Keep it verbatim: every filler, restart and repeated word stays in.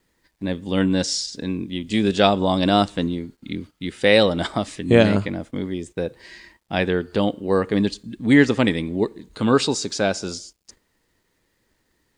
And I've learned this, and you do the job long enough and you, you, you fail enough and yeah. you make enough movies that either don't work. I mean, there's, weird's a funny thing. Commercial success is